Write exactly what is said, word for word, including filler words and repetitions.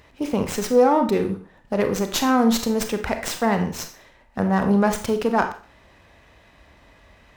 He thinks, as we all do, that it was a challenge to Mister Peck's friends, and that we must take it up.